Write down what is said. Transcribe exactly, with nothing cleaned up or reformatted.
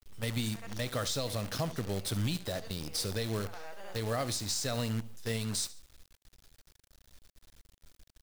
maybe make ourselves uncomfortable to meet that need. So they were they were obviously selling things